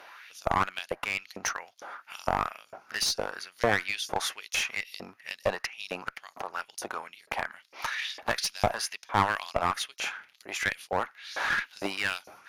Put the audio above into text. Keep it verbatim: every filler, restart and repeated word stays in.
with automatic gain control. Uh, this uh, is a very useful switch in, in, in attaining the proper level to go into your camera. Next to that is the power on and off switch. Pretty straightforward. The uh,